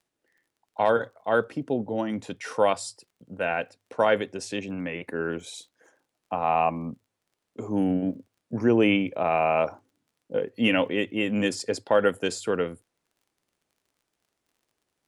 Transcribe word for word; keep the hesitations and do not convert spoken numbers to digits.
are are people going to trust that private decision makers um, who really, uh, uh, you know, in, in this as part of this sort of